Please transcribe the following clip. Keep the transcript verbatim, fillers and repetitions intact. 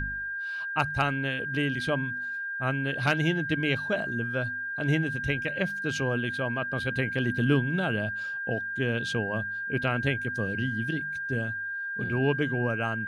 Att han blir liksom, han, han hinner inte med själv. Han hinner inte tänka efter så liksom att man ska tänka lite lugnare och eh, så, utan han tänker för ivrigt. Och då begår han